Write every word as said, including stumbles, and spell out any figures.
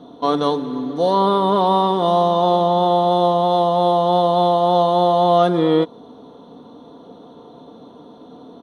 ولا الضالين